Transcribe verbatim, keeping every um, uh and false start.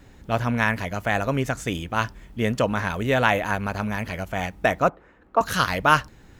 เราทำงานขายกาแฟเราก็มีศักดิ์ศรีป่ะเรียนจบมหาวิทยาลัยอ่ะมาทำงานขายกาแฟแต่ก็ก็ขายป่ะ